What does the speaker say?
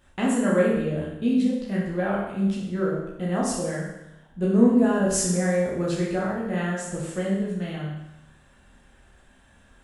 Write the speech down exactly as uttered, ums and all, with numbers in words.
As in Arabia, Egypt, and throughout ancient Europe and elsewhere, the moon god of Sumeria was regarded as the friend of man.